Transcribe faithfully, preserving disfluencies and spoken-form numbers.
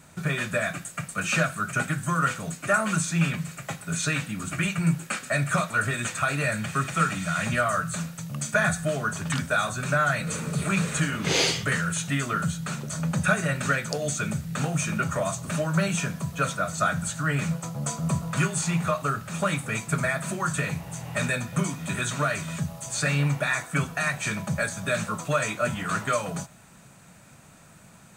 that, but Scheffler took it vertical, down the seam. The safety was beaten, and Cutler hit his tight end for thirty-nine yards. Fast forward to two thousand nine, week two, Bears-Steelers. Tight end Greg Olsen motioned across the formation, just outside the screen. You'll see Cutler play fake to Matt Forte, and then boot to his right. Same backfield action as the Denver play a year ago.